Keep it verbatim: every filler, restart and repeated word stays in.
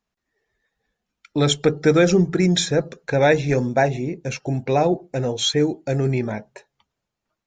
L'espectador és un príncep que vagi on vagi es complau en el seu anonimat.